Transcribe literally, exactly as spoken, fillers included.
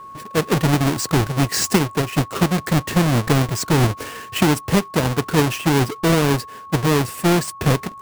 at intermediate school to the extent that she couldn't continue going to school. She was picked on because she was always the boys' first pick